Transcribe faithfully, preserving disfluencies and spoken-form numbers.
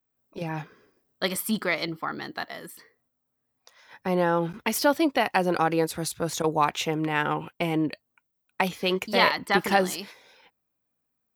Yeah. Like a secret informant, that is. I know. I still think that as an audience, we're supposed to watch him now. And I think that yeah, definitely. because